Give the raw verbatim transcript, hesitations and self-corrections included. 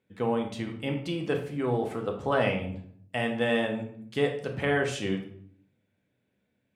going to empty the fuel for the plane and then get the parachute